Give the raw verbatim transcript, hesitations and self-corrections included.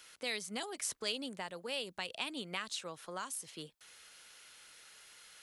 There is no explaining that away by any natural philosophy.